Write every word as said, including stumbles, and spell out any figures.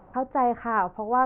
เข้าใจค่ะเพราะว่า